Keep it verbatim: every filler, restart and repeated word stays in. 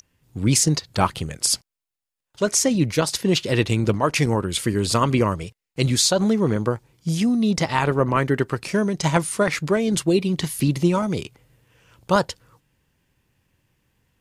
Recent documents. Let's say you just finished editing the marching orders for your zombie army, and you suddenly remember you need to add a reminder to procurement to have fresh brains waiting to feed the army. But